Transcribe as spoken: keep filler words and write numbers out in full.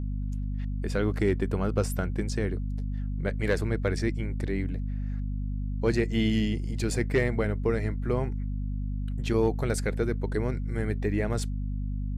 Es algo que te tomas bastante en serio. Me- Mira, eso me parece increíble. Oye, y, y yo sé que, bueno, por ejemplo, yo con las cartas de Pokémon me metería más